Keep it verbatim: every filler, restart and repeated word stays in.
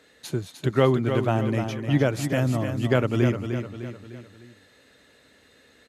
to grow in the divine nature. You got to stand on them. You got to believe them.